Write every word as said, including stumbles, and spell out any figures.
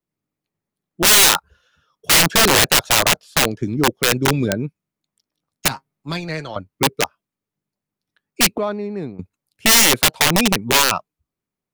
ว่าความช่วยเหลือจากสหรัฐส่งถึงยูเครนดูเหมือนจะไม่แน่นอนหรือเปล่าอีกกรณีหนึ่งที่สะท้อนให้เห็นว่า